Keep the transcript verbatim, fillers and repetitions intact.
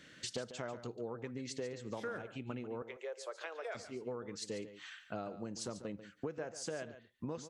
stepchild to Oregon these days with all sure. the Nike money Oregon gets. So I kind of like yeah. to see Oregon State uh, win something. With that said, most